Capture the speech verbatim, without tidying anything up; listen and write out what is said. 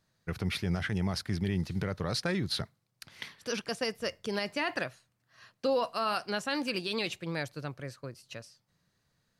в том числе ношение масок и измерение температуры, остаются. Что же касается кинотеатров, то э, на самом деле я не очень понимаю, что там происходит сейчас.